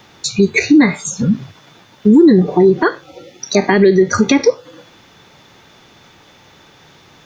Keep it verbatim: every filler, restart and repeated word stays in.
Je suis Trimacion. Vous ne me croyez pas capable de truc à tout?